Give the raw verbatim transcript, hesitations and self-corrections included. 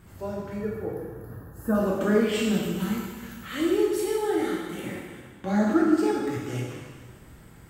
Fun, beautiful celebration of life. How you doing out there? Barbara, did you have a good day?